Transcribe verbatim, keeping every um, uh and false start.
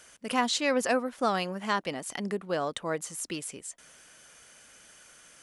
The cashier was overflowing with happiness and goodwill towards his species.